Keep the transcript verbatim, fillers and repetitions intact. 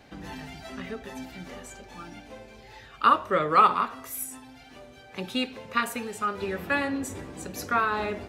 I hope it's a fantastic one. Opera rocks! And keep passing this on to your friends. Subscribe.